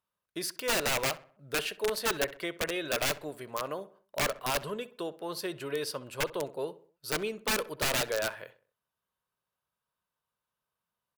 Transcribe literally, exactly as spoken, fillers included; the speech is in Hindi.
इसके अलावा दशकों से लटके पड़े लड़ाकू विमानों और आधुनिक तोपों से जुड़े समझौतों को जमीन पर उतारा गया है।